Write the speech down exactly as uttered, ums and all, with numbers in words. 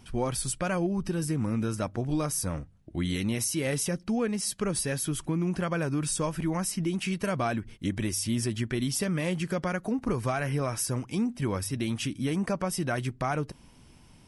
esforços para outras demandas da população. O I N S S atua nesses processos quando um trabalhador sofre um acidente de trabalho e precisa de perícia médica para comprovar a relação entre o acidente e a incapacidade para o trabalho.